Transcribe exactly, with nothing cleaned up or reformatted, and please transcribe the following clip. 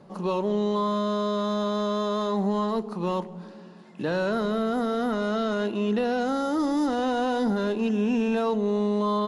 أكبر الله أكبر لا إله إلا الله.